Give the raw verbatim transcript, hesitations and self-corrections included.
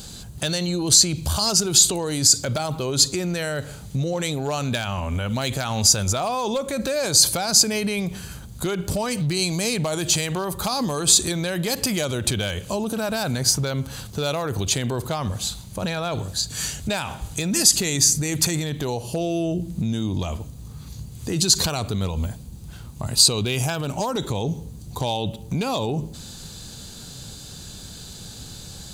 And then you will see positive stories about those in their morning rundown that Mike Allen sends out. Oh, look at this. Fascinating, good point being made by the Chamber of Commerce in their get-together today. Oh, look at that ad next to them, to that article, Chamber of Commerce. Funny how that works. Now, in this case, they've taken it to a whole new level. They just cut out the middleman. All right, so they have an article called No